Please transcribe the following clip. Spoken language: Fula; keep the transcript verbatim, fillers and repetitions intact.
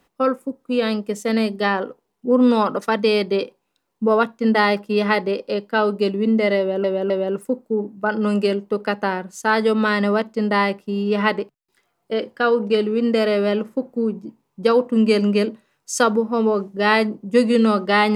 hol fukkiyanke Sénégal ɓurnoɗo fadede mbo wattindaki yahde e kawgel winderewel welwel fukku bannogel to Qatar. Sadio Mane wattindaki yahde e kawgel winderewel fukku jawtungel ngel sabu homo ga jogino gañ